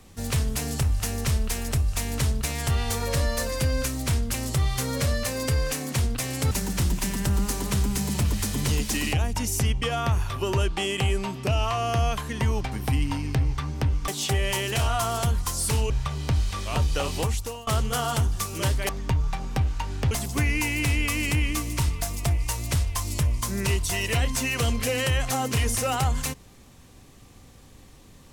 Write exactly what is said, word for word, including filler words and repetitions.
Не теряйте себя в лабиринтах любви, в челях суд от того, что она наконец судьбы. Не теряйте во мгле адреса.